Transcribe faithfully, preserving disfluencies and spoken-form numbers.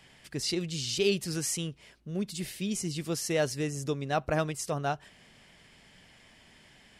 fica cheio de jeitos, assim, muito difíceis de você, às vezes, dominar para realmente se tornar